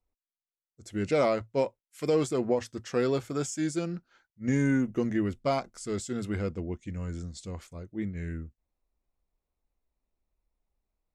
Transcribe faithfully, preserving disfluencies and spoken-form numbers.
to be a Jedi. But for those that watched the trailer for this season, knew Gungi was back. So as soon as we heard the Wookiee noises and stuff, like we knew